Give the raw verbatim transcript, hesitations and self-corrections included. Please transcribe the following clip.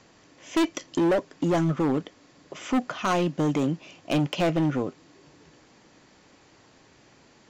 fifth Lok Yang Road, Fook Hai Building and Cavan Road.